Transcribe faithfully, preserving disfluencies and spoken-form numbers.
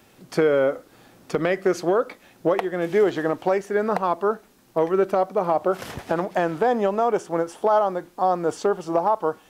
to, to make this work, what you're going to do is you're going to place it in the hopper, over the top of the hopper, and, and then you'll notice when it's flat on the, on the surface of the hopper,